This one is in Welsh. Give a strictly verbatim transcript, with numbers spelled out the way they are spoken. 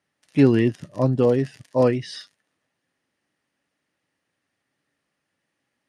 Gilydd, ond oedd, oes.